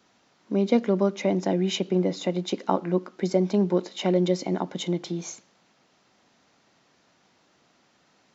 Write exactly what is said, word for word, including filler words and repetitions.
Major global trends are reshaping the strategic outlook, presenting both challenges and opportunities.